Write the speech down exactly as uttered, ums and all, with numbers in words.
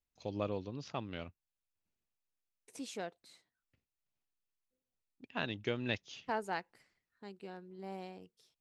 Kollar olduğunu sanmıyorum. Tişört. Yani gömlek. Kazak. Ha gömlek.